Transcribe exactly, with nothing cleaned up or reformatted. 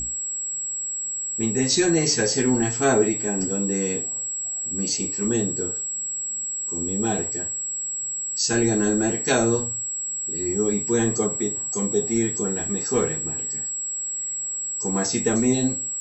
Mi intención es hacer una fábrica en donde mis instrumentos, con mi marca, salgan al mercado, le digo, y puedan competir con las mejores marcas. Como así también